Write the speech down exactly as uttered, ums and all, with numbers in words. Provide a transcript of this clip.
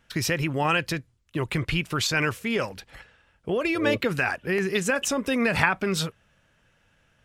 He said he wanted to, you know, compete for center field. What do you make of that? Is, is that something that happens